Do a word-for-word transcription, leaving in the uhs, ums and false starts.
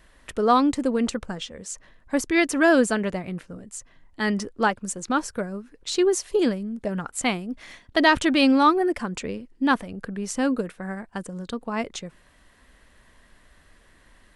belonged to the winter pleasures. Her spirits rose under their influence, and, like Missus Musgrove, she was feeling, though not saying, that after being long in the country, nothing could be so good for her as a little quiet cheer.